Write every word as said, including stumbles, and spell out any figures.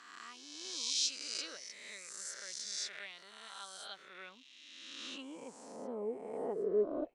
Brandon and Alice left the room.